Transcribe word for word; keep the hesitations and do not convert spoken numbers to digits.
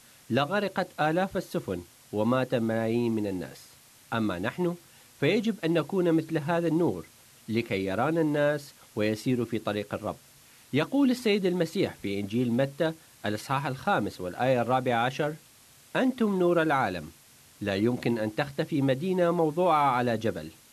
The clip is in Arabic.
لغرقت آلاف السفن ومات ملايين من الناس. أما نحن فيجب أن نكون مثل هذا النور لكي يرانا الناس ويسيروا في طريق الرب. يقول السيد المسيح في إنجيل متى الإصحاح الخامس والآية الرابعة عشر: أنتم نور العالم، لا يمكن أن تختفي مدينة موضوعة على جبل،